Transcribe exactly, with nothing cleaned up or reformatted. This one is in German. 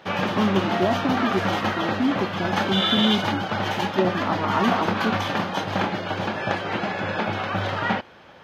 Und mit derzeitigen Verfahren gibt es fünf Minuten. Es werden aber alle abgeschlossen.